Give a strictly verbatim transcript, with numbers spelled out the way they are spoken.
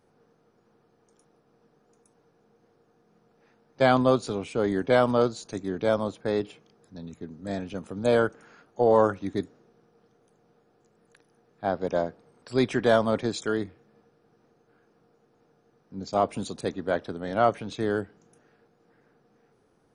Downloads, it'll show your downloads, take you to your downloads page, and then you can manage them from there, or you could have it uh, delete your download history. And this options will take you back to the main options here.